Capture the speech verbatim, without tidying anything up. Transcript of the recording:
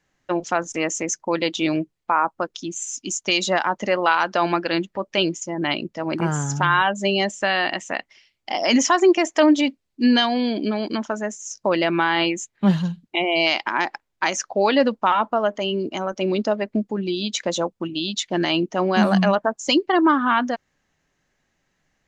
Então, fazer essa escolha de um papa que s- esteja atrelado a uma grande potência, né? Então, eles Ah, fazem essa, essa, eh, eles fazem questão de não, não, não fazer essa escolha, mas aham, é, a, a escolha do Papa, ela tem, ela tem muito a ver com política, geopolítica, né? Então, ela, ela uhum, tá sempre amarrada